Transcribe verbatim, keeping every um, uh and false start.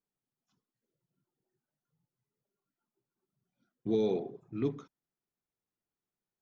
Whoa, look!